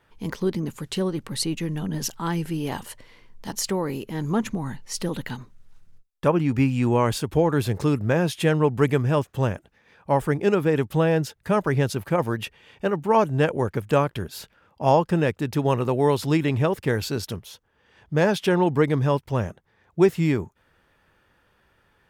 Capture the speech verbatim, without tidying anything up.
including the fertility procedure known as I V F. That story and much more still to come. W B U R supporters include Mass General Brigham Health Plan, offering innovative plans, comprehensive coverage, and a broad network of doctors, all connected to one of the world's leading healthcare systems. Mass General Brigham Health Plan, with you.